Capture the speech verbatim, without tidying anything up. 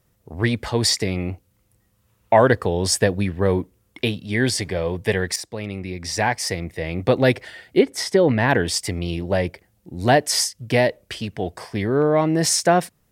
reposting articles that we wrote eight years ago that are explaining the exact same thing. But like, it still matters to me. Like, let's get people clearer on this stuff.